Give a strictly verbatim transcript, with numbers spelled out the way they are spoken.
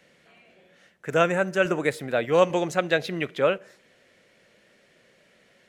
그 다음에 한 절도 보겠습니다. 요한복음 삼 장 십육 절.